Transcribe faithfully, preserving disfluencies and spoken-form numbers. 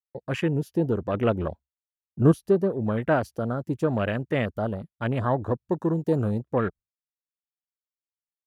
अशें नुस्तें धरपाक लागलों. नुस्तें तें उमळटा आसतना तिच्या म्हऱ्यांत तें येतालें आनी हांव घप्प करून ते न्हंयेंत पडलों.